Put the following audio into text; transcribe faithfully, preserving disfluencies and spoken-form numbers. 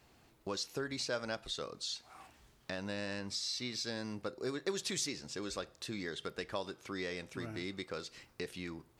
was thirty-seven episodes. And then season, but it was, it was two seasons. It was like two years, but they called it three A and three B right. because if you